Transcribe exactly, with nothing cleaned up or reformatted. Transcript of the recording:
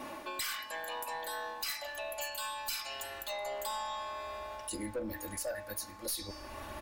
che mi permette di fare i pezzi di placebo